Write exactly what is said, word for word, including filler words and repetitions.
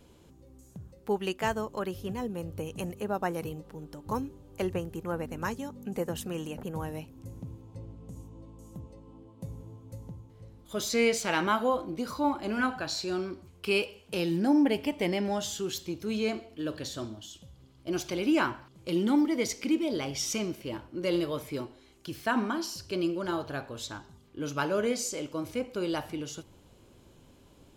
Publicado originalmente en eva ballarín punto com el veintinueve de mayo de dos mil diecinueve. José Saramago dijo en una ocasión que el nombre que tenemos sustituye lo que somos. En hostelería, el nombre describe la esencia del negocio, quizá más que ninguna otra cosa. Los valores, el concepto y la filosofía